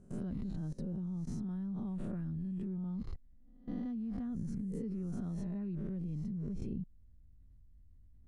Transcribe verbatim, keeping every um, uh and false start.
Such us with a half smile, half frown, and remarked, "Uh, you doubtless consider yourselves very brilliant and witty."